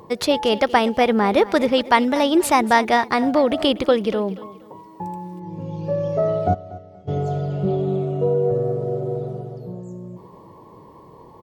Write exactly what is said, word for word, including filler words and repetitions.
கேட்டு பயன்பெறுமாறு புதுகை பண்பலையின் சார்பாக அன்போடு கேட்டுக்கொள்கிறோம்.